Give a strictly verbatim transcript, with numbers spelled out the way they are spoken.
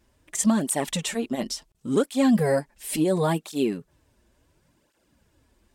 Six months after treatment. Look younger, feel like you.